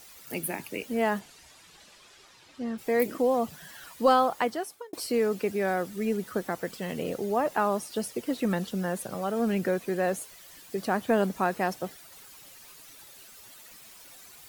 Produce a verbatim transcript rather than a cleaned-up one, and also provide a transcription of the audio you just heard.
Exactly. Yeah. Yeah. Very cool. Well, I just want to give you a really quick opportunity. What else, just because you mentioned this, and a lot of women go through this, we've talked about it on the podcast before.